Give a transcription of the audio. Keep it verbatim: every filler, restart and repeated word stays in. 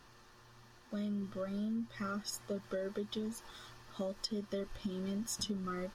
When Brain passed, the Burbages halted their payments to Mark